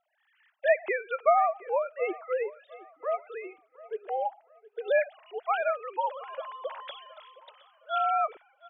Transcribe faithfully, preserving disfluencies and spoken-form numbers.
That gives about one acre, roughly, the more, the less, right on the moment. Um,